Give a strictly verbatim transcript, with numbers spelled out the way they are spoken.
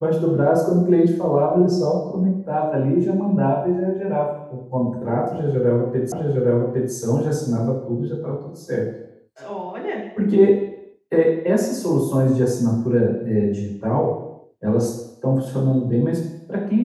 Corte do braço, quando o cliente falava, ele só conectava ali, já mandava e já gerava o contrato, já gerava a petição, já gerava a petição, já assinava tudo, já estava tudo certo. Olha! Porque é, essas soluções de assinatura é, digital, elas estão funcionando bem, mas para quem